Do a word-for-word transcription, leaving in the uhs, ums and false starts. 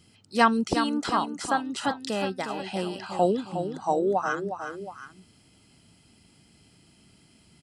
任天堂新出嘅遊戲好唔好玩？